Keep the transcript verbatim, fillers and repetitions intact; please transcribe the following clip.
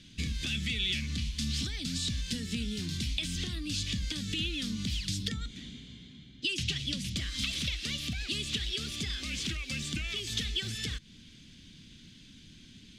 Pavilion. French pavilion. Spanish pavilion. Stop! You strut your stuff. I strut my stuff. You strut your stuff. I strut my stuff. You strut your stuff.